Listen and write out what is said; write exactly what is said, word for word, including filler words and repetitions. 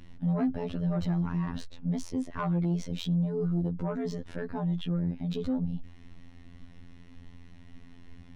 When I went back to the hotel, I asked Missus Allardyce if she knew who the boarders at Fir Cottage were, and she told me.